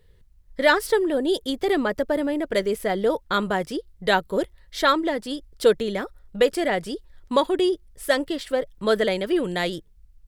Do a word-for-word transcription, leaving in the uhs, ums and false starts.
రాష్ట్రంలోని ఇతర మతపరమైన ప్రదేశాల్లో అంబాజీ, డాకోర్, షామ్లాజీ, చోటిలా, బెచరాజీ, మహుడీ, శంఖేశ్వర్ మొదలైనవి ఉన్నాయి.